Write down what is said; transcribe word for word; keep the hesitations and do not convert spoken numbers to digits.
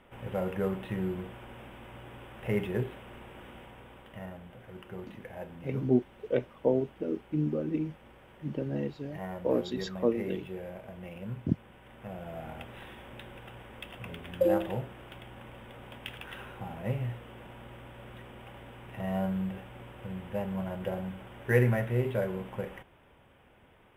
is I would go to Pages, and I would go to Add New. I booked a hotel in Bali, Indonesia, and for this give my holiday. Page uh, a name. Uh, example. Hi. And then when I'm done creating my page, I will click